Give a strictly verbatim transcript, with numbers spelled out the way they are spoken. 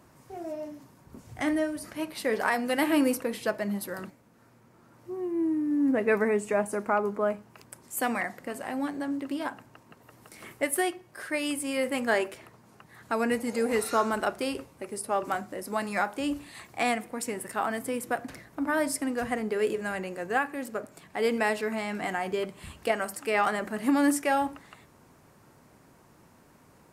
And those pictures. I'm gonna hang these pictures up in his room. Mm, like over his dresser probably. Somewhere, because I want them to be up. It's like crazy to think like I wanted to do his twelve month update, like his twelve month, his one year update, and of course he has a cut on his face, but I'm probably just going to go ahead and do it even though I didn't go to the doctor's, but I did measure him and I did get on a scale and then put him on the scale.